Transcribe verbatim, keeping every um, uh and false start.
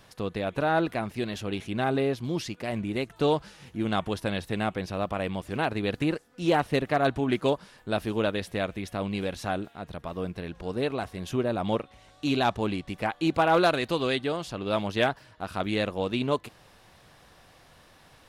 teatral, canciones originales, música en directo y una puesta en escena pensada para emocionar, divertir y acercar al público la figura de este artista universal atrapado entre el poder, la censura, el amor y la política. Y para hablar de todo ello, saludamos ya a Javier Godino, que